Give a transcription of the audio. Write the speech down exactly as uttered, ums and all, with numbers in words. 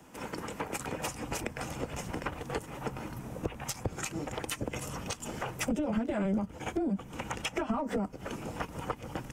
我记得我还点了一个，嗯，这好好吃。